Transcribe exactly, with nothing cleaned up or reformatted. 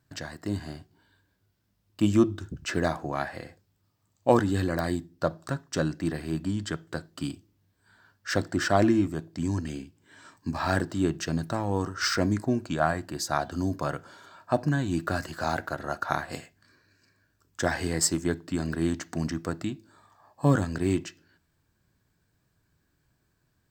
चाहते हैं कि युद्ध छिड़ा हुआ है और यह लड़ाई तब तक चलती रहेगी जब तक कि शक्तिशाली व्यक्तियों ने भारतीय जनता और श्रमिकों की आय के साधनों पर अपना एकाधिकार कर रखा है। चाहे ऐसे व्यक्ति अंग्रेज पूंजीपति और अंग्रेज